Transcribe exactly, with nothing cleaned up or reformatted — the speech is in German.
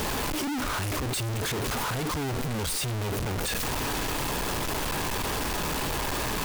im Heiko Team Club heiko Bindestrich team punkt net.